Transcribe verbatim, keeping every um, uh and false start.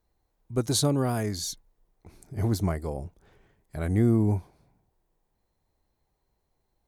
But the sunrise, it was my goal. And I knew